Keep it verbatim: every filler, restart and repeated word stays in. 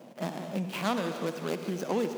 uh, encounters with Rick, who's always